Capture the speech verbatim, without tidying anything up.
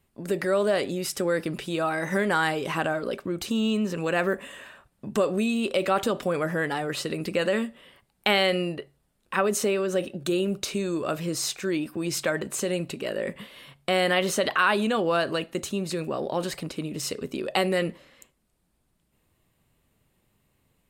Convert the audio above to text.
the girl that used to work in P R, her and I had our like routines and whatever, but we, it got to a point where her and I were sitting together, and I would say it was like game two of his streak, we started sitting together. And I just said, ah, you know what? Like, the team's doing well. I'll just continue to sit with you. And then